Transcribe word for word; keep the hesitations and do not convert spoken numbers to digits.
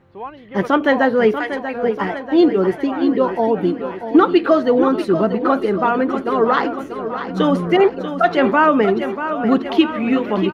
And sometimes that's why sometimes that's why are indoor, they stay indoor all day. Not because they want to, but because the environment is not right. So staying in such environment would keep you from